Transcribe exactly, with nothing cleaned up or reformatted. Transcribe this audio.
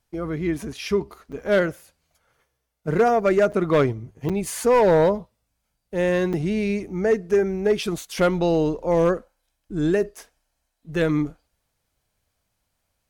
over here says shook the earth. Ra vayater goyim, and he saw and he made the nations tremble or let them